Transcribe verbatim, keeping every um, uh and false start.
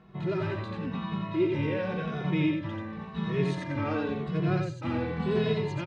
Gleiten, die Erde erbebt, es knallte das alte